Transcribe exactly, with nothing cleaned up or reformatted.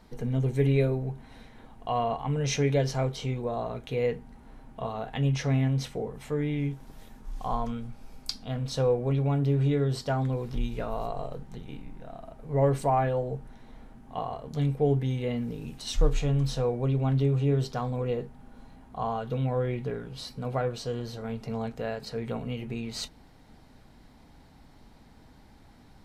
with another video. Uh, I'm going to show you guys how to uh, get uh, AnyTrans for free. Um, and so what you want to do here is download the, uh, the uh, RAR file. Uh, link will be in the description. So what you want to do here is download it. Uh, don't worry, there's no viruses or anything like that, so you don't need to be